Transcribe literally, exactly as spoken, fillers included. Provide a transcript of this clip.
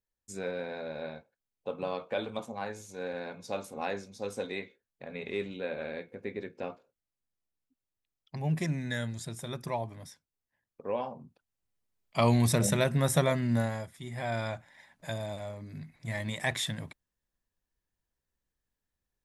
آه، طب لو هتكلم مثلا عايز آه، مسلسل، عايز مسلسل ايه يعني؟ ايه الكاتيجوري بتاعته؟ ممكن مسلسلات رعب مثلا، رعب. او مسلسلات مثلا فيها آم، يعني اكشن او